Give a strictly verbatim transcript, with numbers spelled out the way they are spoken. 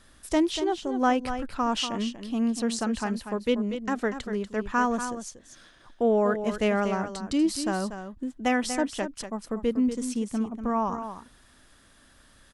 Extension of the like precaution, kings are sometimes forbidden ever to leave their palaces, or, if they are allowed to do so, their subjects are forbidden to see them abroad.